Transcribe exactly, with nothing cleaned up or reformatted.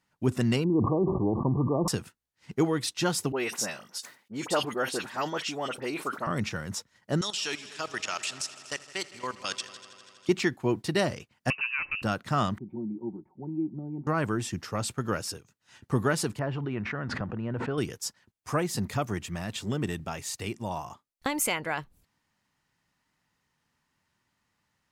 with the Name Your Price tool from Progressive. It works just the way it sounds. You tell Progressive how much you want to pay for car insurance, and they'll show you coverage options that fit your budget. Get your quote today at dot com to join the over twenty-eight million drivers who trust Progressive. Progressive Casualty Insurance Company and Affiliates. Price and coverage match limited by state law. I'm Sandra.